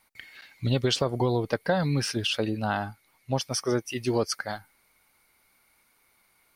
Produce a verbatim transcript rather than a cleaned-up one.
Мне пришла в голову такая мысль шальная, можно сказать, идиотская.